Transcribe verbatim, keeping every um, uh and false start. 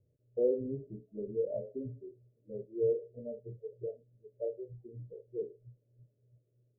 Paul Music le dio a Quincy le dio una puntuación de cuatro punto seis.